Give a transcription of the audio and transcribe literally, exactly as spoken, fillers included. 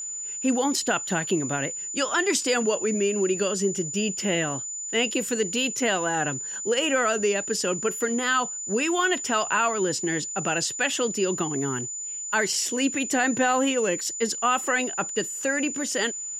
He won't stop talking about it. You'll understand what we mean when he goes into detail. Thank you for the detail, Adam. Later on the episode, but for now, we want to tell our listeners about a special deal going on. Our Sleepy Time Pal Helix is offering up to thirty percent